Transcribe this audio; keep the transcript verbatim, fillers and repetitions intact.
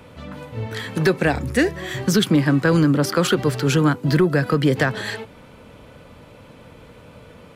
Doprawdy? Z uśmiechem pełnym rozkoszy powtórzyła druga kobieta.